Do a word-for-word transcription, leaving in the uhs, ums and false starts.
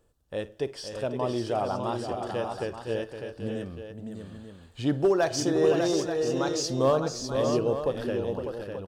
est extrêmement légère. La masse est très, très, très, très, très minime. J'ai beau l'accélérer au maximum, elle n'ira pas très loin.